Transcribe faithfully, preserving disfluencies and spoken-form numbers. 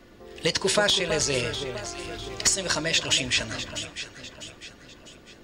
לתקופה של איזה עשרים וחמש שלושים שנה.